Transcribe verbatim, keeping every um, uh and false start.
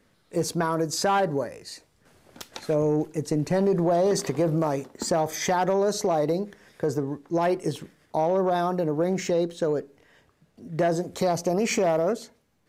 it's mounted sideways. So its intended way is to give myself shadowless lighting, because the light is all around in a ring shape, so it doesn't cast any shadows.